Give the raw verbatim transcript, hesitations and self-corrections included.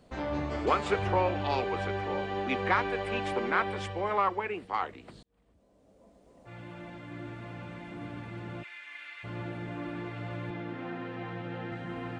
Once a troll, always a troll. We've got to teach them not to spoil our wedding parties.